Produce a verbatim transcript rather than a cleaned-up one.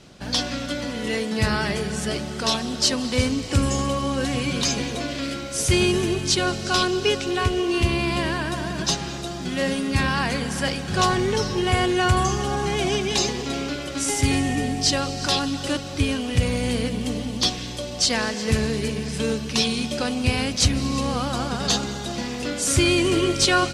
Lời Ngài dạy con trông đến tôi, xin cho con biết lắng nghe. Lời Ngài dạy con lúc lẻ loi, xin cho con cất tiếng lên trả lời vừa khi con nghe Chúa. Xin cho